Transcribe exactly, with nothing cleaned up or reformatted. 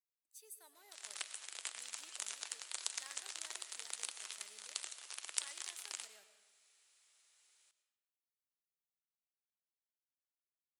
କିଛି ସମୟ ପରେ ନିଧି ପଣ୍ଡିତେ ଦାଣ୍ଡ ଦୁଆରେ ଠିଆ ହୋଇ ପଚାରିଲେ, କାଳିଦାସ ଘରେ